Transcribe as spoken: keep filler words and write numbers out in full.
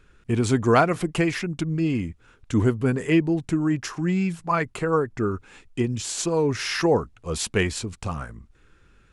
It is a gratification to me to have been able to retrieve my character in so short a space of time.